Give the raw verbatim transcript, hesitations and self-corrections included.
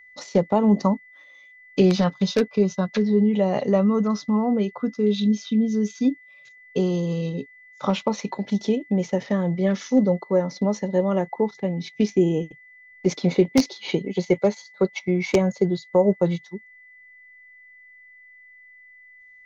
il y a pas longtemps. Et j'ai l'impression que c'est un peu devenu la, la mode en ce moment. Mais écoute, euh, je m'y suis mise aussi. Et franchement, c'est compliqué, mais ça fait un bien fou. Donc, ouais, en ce moment, c'est vraiment la course, la muscu, c'est c'est ce qui me fait le plus kiffer. Je sais pas si toi, tu fais un de ces deux sports ou pas du tout.